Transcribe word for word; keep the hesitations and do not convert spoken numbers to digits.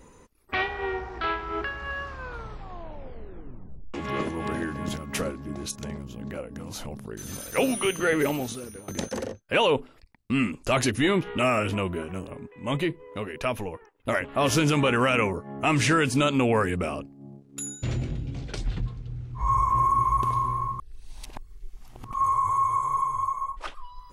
Over here, he's gonna try to do this thing. So I gotta go. Like, oh, good gravy, almost said it. Okay. Hello. Hmm. Toxic fumes? No, it's no good. No, no. Monkey? Okay, top floor. All right, I'll send somebody right over. I'm sure it's nothing to worry about.